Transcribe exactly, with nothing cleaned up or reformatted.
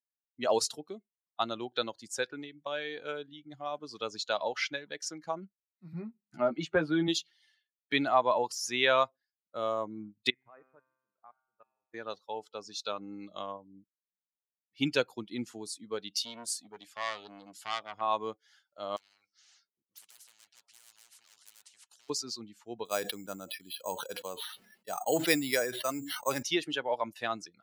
mir ausdrucke, analog dann noch die Zettel nebenbei äh, liegen habe, sodass ich da auch schnell wechseln kann. Mhm. Ähm, ich persönlich bin aber auch sehr ähm, detailverliebt und achte sehr darauf, dass ich dann ähm, Hintergrundinfos über die Teams, über die Fahrerinnen und Fahrer habe, ähm, groß ist und die Vorbereitung dann natürlich auch etwas ja, aufwendiger ist. Dann orientiere ich mich aber auch am Fernsehen.